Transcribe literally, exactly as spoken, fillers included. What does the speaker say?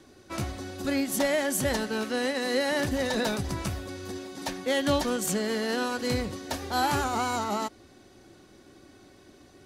Princesa da vede e non se ne ha.